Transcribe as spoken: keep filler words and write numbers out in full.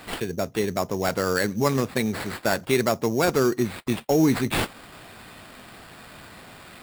about data about the weather, and one of the things is that data about the weather is, is always